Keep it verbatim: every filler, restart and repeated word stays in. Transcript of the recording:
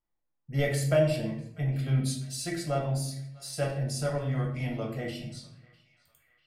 The expansion includes six levels set in several European locations.